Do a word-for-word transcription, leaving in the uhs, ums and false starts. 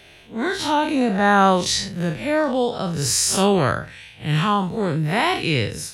we're talking about the parable of the sower and how important that is